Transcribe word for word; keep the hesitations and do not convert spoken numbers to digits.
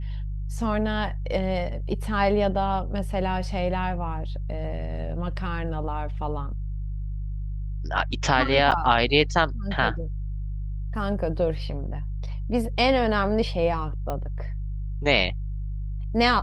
Sonra e, İtalya'da mesela şeyler var, e, makarnalar falan. Ya, İtalya Kanka, ayrıyeten kanka ha dur. Kanka dur şimdi. Biz en önemli şeyi atladık. ne? Ne